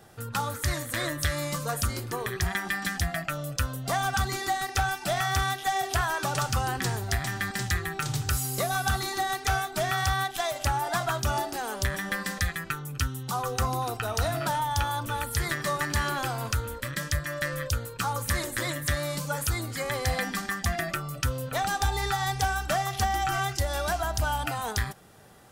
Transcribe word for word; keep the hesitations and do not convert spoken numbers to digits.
awusizinsiza sikhona ebalile ntombi enhle idlala abafana ebalile ntombi enhle idlala abafana awuwoga wemama sikhona awusizinsiza sinjeni ebalile ntombi enhle kanje webafana